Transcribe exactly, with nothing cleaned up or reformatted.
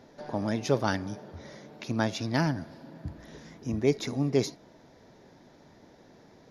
come Giovanni, che immaginarono invece un destino